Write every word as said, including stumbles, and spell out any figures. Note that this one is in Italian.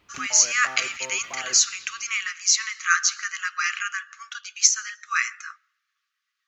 Poesia è evidente la solitudine e la visione tragica della guerra dal punto di vista del poeta.